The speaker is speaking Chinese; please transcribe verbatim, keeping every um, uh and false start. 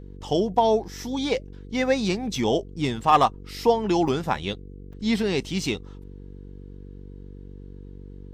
头孢输液因为饮酒引发了双硫仑反应。医生也提醒，